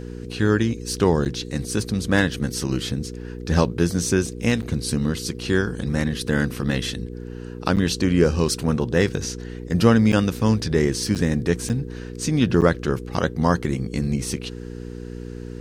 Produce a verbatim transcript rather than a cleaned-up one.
security, storage, and systems management solutions to help businesses and consumers secure and manage their information. I'm your studio host, Wendell Davis, and joining me on the phone today is Suzanne Dixon, Senior Director of Product Marketing in the Security